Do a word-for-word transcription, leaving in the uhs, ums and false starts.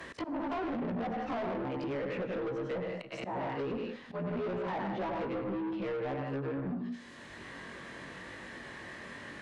That's Carly, my dear, chirped Elizabeth, ecstatically, when Theo's hat and jacket were being carried out of the room.